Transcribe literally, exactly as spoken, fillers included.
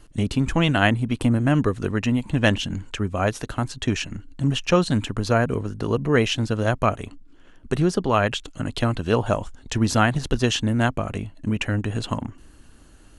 In eighteen twenty-nine, he became a member of the Virginia Convention to revise the Constitution and was chosen to preside over the deliberations of that body, but he was obliged, on account of ill health, to resign his position in that body and return to his home.